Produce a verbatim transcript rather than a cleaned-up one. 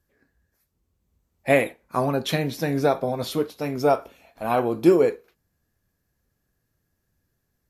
Hey, I want to change things up. I want to switch things up, and I will do it